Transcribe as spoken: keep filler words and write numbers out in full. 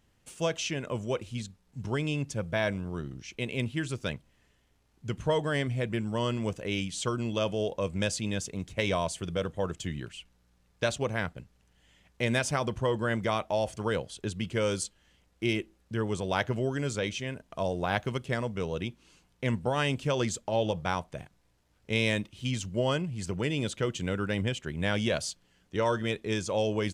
reflection of what he's bringing to Baton Rouge. And, and here's the thing. The program had been run with a certain level of messiness and chaos for the better part of two years. That's what happened. And that's how the program got off the rails, is because it there was a lack of organization, a lack of accountability, and Brian Kelly's all about that. And he's won. He's the winningest coach in Notre Dame history. Now, yes, the argument is always